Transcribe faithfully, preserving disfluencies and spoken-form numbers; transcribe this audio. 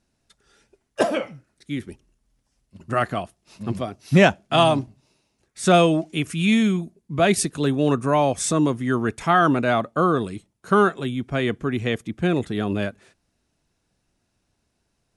Excuse me. Dry cough. I'm fine. Yeah. Um, so if you basically want to draw some of your retirement out early, currently you pay a pretty hefty penalty on that.